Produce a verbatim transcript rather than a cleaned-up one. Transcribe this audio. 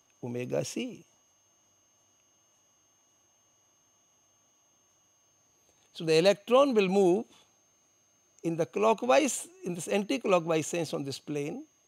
omega C. So the electron will move in the clockwise, in this anti-clockwise sense on this plane,